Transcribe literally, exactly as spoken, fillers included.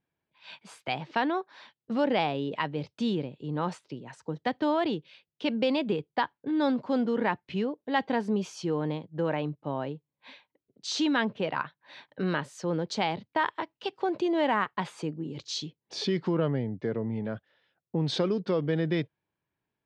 Stefano, vorrei avvertire i nostri ascoltatori che Benedetta non condurrà più la trasmissione d'ora in poi. Ci mancherà, ma sono certa che continuerà a seguirci. Sicuramente, Romina. Un saluto a Benedetta.